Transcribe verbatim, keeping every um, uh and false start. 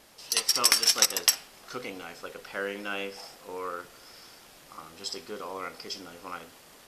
it felt just like a cooking knife, like a paring knife, or um, just a good all-around kitchen knife when I